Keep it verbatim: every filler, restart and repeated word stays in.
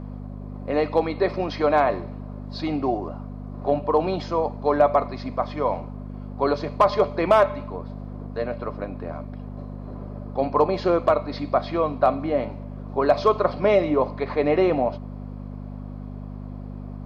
En el comité funcional, sin duda, compromiso con la participación, con los espacios temáticos de nuestro Frente Amplio. Compromiso de participación también con los otros medios que generemos